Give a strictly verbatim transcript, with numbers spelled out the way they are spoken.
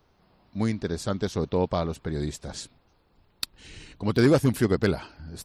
muy interesante, sobre todo para los periodistas. Como te digo, hace un frío que pela.